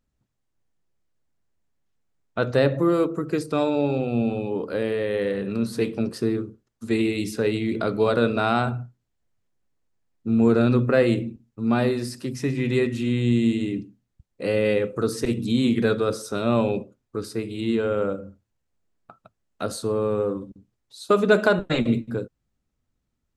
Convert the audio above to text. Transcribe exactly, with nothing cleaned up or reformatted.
Até por, por questão, é, não sei como que você vê isso aí agora na morando para aí, mas o que que você diria de é, prosseguir graduação, prosseguir a, a sua, sua vida acadêmica?